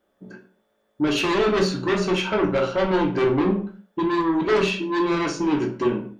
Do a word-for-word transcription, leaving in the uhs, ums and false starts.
Maca ala aseggas acḥal d axxam ara idermen imi ulac win ara sen-ibedden.